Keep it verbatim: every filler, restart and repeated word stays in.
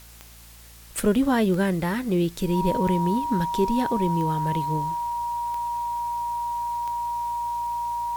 Bũrũri wa Uganda nĩ wĩkĩrĩire ũrĩmi makĩria ũrĩmi wa marigũ.